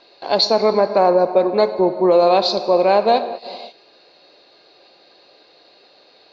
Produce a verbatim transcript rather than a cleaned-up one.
Està rematada per una cúpula de base quadrada